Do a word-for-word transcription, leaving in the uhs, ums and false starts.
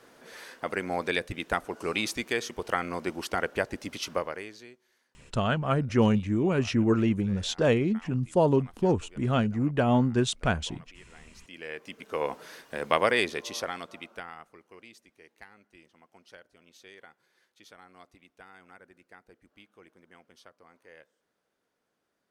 Avremo delle attività folcloristiche, si potranno degustare piatti tipici bavaresi. Time I joined you as you were leaving the stage and followed close behind you down this passage. In stile tipico eh, bavarese, ci saranno attività folcloristiche, canti, insomma concerti ogni sera, ci saranno attività e un'area dedicata ai più piccoli, quindi abbiamo pensato anche